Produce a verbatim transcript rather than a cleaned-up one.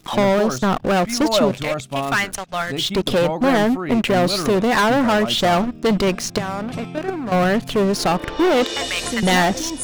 Paul is not well situated. He finds a large decayed limb and drills through the outer hard shell, then digs down a little more through the soft wood and makes a nest.